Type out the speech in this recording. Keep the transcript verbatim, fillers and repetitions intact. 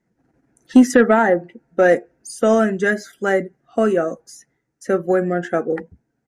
He survived, but Saul and Jess fled Hoyoks to avoid more trouble.